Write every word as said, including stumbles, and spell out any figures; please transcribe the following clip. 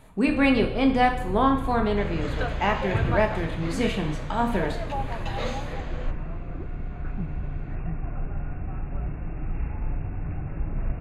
We bring you in-depth, long-form interviews with actors, directors, musicians, authors.